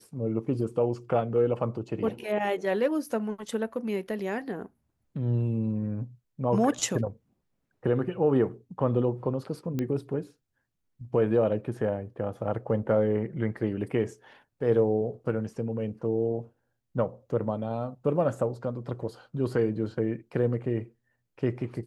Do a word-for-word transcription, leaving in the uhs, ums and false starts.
no es lo que yo estaba buscando de la fantochería. Porque a ella le gusta mucho la comida italiana. Mm, no, créeme que Mucho. no. Créeme que, obvio, cuando lo conozcas conmigo después, puedes llevar al que sea y te vas a dar cuenta de lo increíble que es. Pero, pero en este momento, no, tu hermana, tu hermana está buscando otra cosa. Yo sé, yo sé, créeme que, que, que, que